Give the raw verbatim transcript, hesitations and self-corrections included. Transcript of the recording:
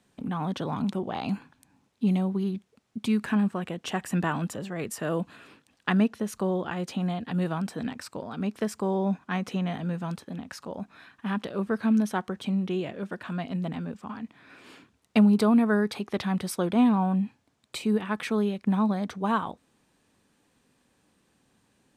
acknowledge along the way. You know, we do kind of like a checks and balances, right? So I make this goal, I attain it, I move on to the next goal. I make this goal, I attain it, I move on to the next goal. I have to overcome this opportunity, I overcome it, and then I move on. And we don't ever take the time to slow down to actually acknowledge, wow,